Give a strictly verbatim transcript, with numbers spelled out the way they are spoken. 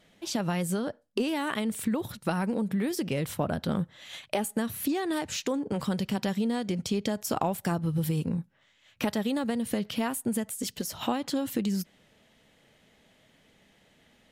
Möglicherweise eher ein Fluchtwagen und Lösegeld forderte. Erst nach viereinhalb Stunden konnte Katharina den Täter zur Aufgabe bewegen. Katharina Benefeld-Kersten setzt sich bis heute für diese